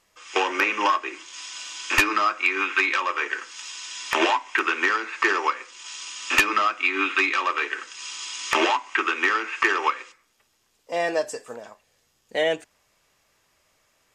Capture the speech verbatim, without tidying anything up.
or main lobby. Do not use the elevator. Walk to the nearest stairway. Do not use the elevator. Walk to the nearest stairway. And that's it for now. And